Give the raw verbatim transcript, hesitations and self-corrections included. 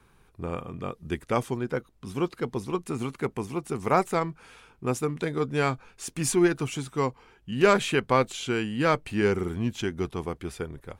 na, na dyktafon i tak zwrotka po zwrotce, zwrotka po zwrotce, wracam następnego dnia, spisuję to wszystko, ja się patrzę, ja pierniczę, gotowa piosenka.